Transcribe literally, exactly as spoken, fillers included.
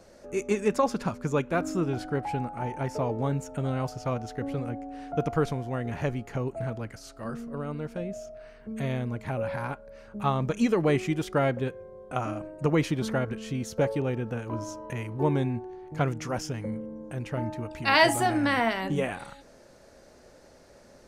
it, it's also tough because like that's the description I, I saw once, and then I also saw a description like that the person was wearing a heavy coat and had like a scarf around their face and like had a hat. Um, but either way, she described it, uh, the way she described it, she speculated that it was a woman kind of dressing and trying to appear as a man. man. Yeah.